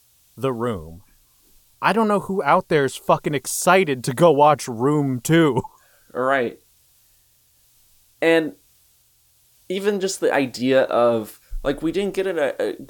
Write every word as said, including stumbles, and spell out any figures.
The Room. I don't know who out there is fucking excited to go watch Room two. Right. And even just the idea of, like, we didn't get a, a